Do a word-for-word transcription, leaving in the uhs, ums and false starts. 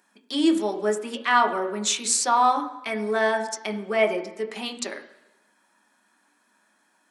Evil was the hour when she saw and loved and wedded the painter.